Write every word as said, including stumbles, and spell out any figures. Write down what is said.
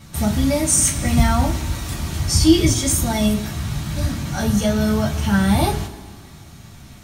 fluffiness right now. She is just like a yellow cat.